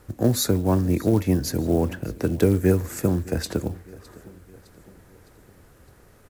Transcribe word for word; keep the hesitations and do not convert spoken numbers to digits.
Also won the Audience Award at the Deauville Film Festival.